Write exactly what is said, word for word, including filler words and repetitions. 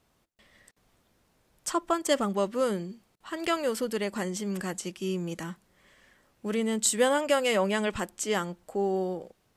첫 번째 방법은 환경 요소들에 관심 가지기입니다. 우리는 주변 환경에 영향을 받지 않고